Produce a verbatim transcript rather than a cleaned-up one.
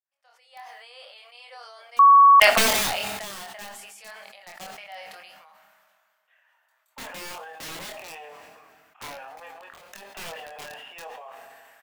Estos días de enero donde prepara esta transición en la cartera de turismo. Bueno, la verdad que bueno, muy, muy contento y agradecido por,